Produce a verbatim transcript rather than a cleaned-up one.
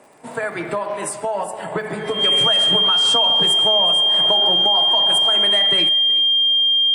Fairy darkness falls, ripping through your flesh with my sharpest claws. Vocal motherfuckers claiming that they